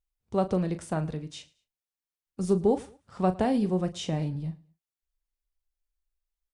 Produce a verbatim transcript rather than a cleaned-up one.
Платон Александрович. Зубов, хватая его в отчаянии.